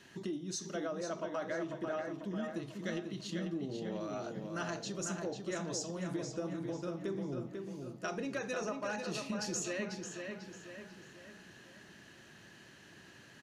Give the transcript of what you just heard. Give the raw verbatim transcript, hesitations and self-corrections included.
Que isso pra galera papagaio de pirata do Twitter que fica repetindo a narrativa sem qualquer noção, inventando, inventando pelo... Tá, brincadeiras à parte, a gente segue.